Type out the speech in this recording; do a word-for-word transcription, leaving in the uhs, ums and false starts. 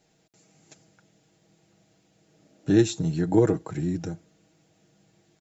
песни егора крида